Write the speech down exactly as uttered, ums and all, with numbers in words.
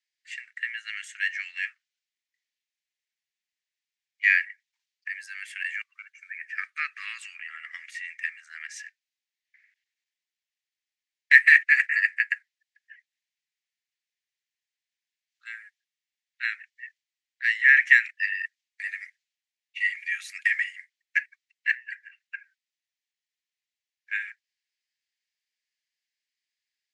Şimdi temizleme süreci oluyor. Yani temizleme süreci oluyor. Şimdi geç. Hatta daha zor yani hamsinin temizlemesi. Evet, evet. Ben yerken e, benim şeyim diyorsun, emeğim. Evet.